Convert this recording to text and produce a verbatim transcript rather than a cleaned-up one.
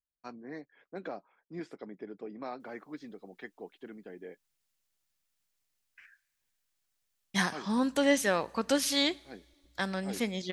あね、なんかニュースとか見てると今外国人とかも結構来てるみたいで。いや、はい、本当ですよ。今年、はい、あの、はい、2020